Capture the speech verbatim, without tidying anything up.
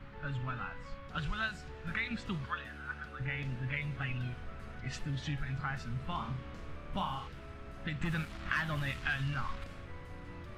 as well as. As well as, the game's still brilliant, and the game, the gameplay loop is still super enticing and fun, but they didn't add on it enough.